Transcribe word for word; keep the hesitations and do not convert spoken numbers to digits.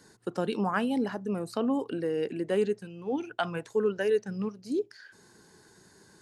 في طريق معيّن لحد ما يوصلوا ل لدايرة النور، أمّا يدخلوا لدايرة النور دي